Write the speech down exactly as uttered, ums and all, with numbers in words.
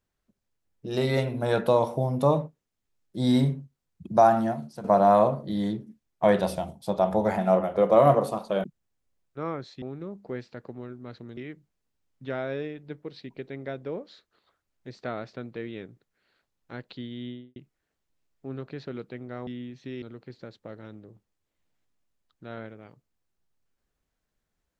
living medio todo junto y baño separado y habitación. O sea, tampoco es enorme, pero para una persona está bien. No, si uno cuesta como el más o menos. Y ya de, de por sí que tenga dos, está bastante bien. Aquí, uno que solo tenga uno, y sí, no es lo que estás pagando, la verdad.